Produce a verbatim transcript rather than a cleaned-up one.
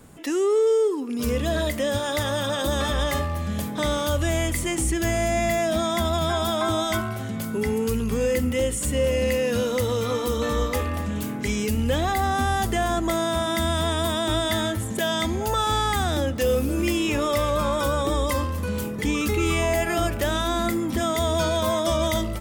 Tú, mirada, a veces veo un buen deseo y nada más, amado mío, que quiero tanto